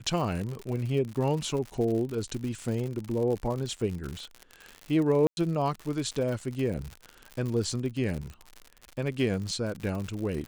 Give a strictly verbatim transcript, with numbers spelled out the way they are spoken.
time, when he had grown so cold as to be fain to blow upon his fingers, he arose and knocked with his staff again, and listened again, and again sat down to wait.